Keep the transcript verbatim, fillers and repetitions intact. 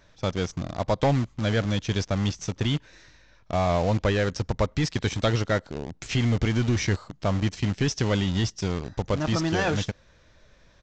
соответственно. А потом, наверное, через там месяца три а, он появится по подписке, точно так же, как фильмы предыдущих там Битфильм-фестивалей есть по подписке. Напоминаю,